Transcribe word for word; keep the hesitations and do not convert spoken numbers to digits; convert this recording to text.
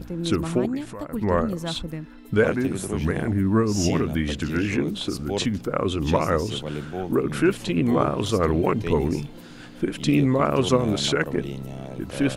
to forty-five miles. That is, the man who rode one of these divisions of the two thousand miles rode fifteen miles on one pony, fifteen miles on the second, and fifteen